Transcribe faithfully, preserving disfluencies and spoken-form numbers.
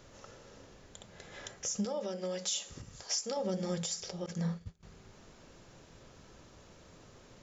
Снова ночь, снова ночь словно.